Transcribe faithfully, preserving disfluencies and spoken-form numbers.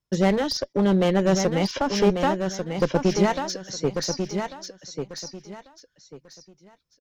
desenes, una mena de sanefa feta de petits arcs cecs.